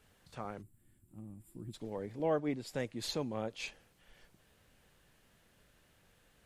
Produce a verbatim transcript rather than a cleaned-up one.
time uh, for his glory. Lord, we just thank you so much